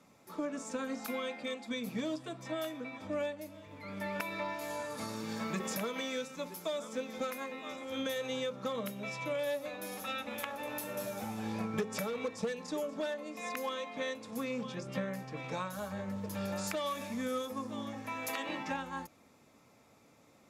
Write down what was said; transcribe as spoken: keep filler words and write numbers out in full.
Criticize, why can't we use the time and pray? The time we used to fuss and fight, many have gone astray. The time we tend to waste, why can't we just turn to God? So you and I